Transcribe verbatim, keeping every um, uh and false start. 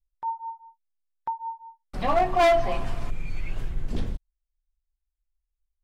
Door closing.